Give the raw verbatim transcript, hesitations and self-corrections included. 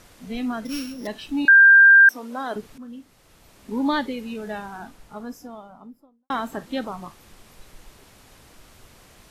அதே மாதிரி லக்ஷ்மி சொன்னா ருக்மிணி, பூமாதேவியோட அவசம் அம்சம் தான் சத்யபாமா.